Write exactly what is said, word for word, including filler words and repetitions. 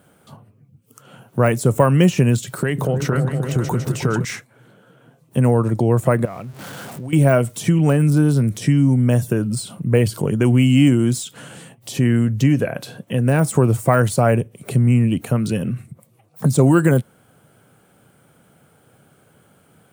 Right? So if our mission is to create culture, to equip the church in order to glorify God, we have two lenses and two methods, basically, that we use to do that. And that's where the Fireside community comes in. And so we're going to